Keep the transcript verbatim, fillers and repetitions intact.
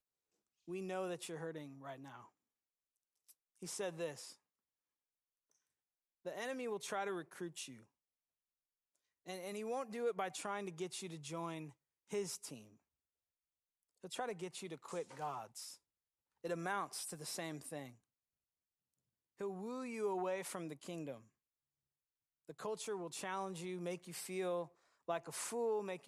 we know that you're hurting right now. He said this, the enemy will try to recruit you. And, and he won't do it by trying to get you to join his team. He'll try to get you to quit God's. It amounts to the same thing. He'll woo you away from the kingdom. The culture will challenge you, make you feel like a fool, make